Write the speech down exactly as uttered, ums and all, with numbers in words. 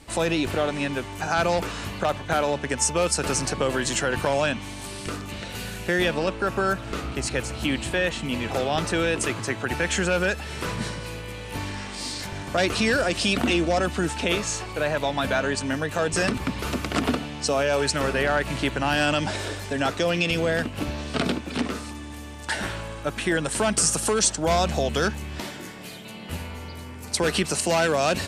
Inflate it, you put it on the end of paddle, proper paddle up against the boat so it doesn't tip over as you try to crawl in. Here you have a lip gripper, in case you catch a huge fish and you need to hold on to it so you can take pretty pictures of it. Right here, I keep a waterproof case that I have all my batteries and memory cards in. So I always know where they are, I can keep an eye on them. They're not going anywhere. Up here in the front is the first rod holder. That's where I keep the fly rod.